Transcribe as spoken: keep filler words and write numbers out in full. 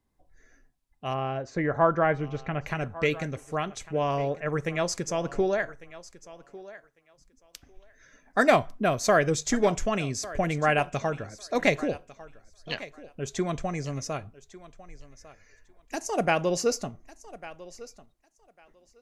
Uh, so your hard drives are just kind of kind of bake in the front while everything else gets all the cool air. Everything else gets all the cool air. Or no, no, sorry. There's two one twenties pointing right at the hard drives. Okay, cool. Okay, cool. There's two one twenties on the side. There's two one twenties on the side. That's not a bad little system. That's not a bad little system. That's not a bad little system.